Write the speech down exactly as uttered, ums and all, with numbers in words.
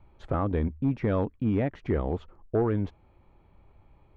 found in E-Gel E X gels or in